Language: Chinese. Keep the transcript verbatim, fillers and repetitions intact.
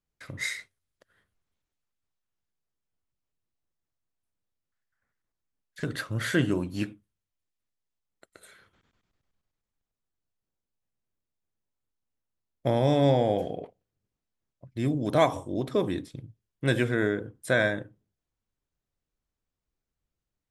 城市。这个城市有一哦，离五大湖特别近，那就是在